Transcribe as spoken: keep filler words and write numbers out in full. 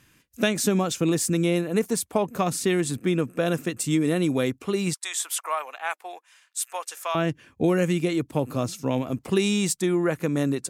Thanks so much for listening in, and if this podcast series has been of benefit to you in any way, please do subscribe on Apple, Spotify, or wherever you get your podcasts from, and please do recommend it to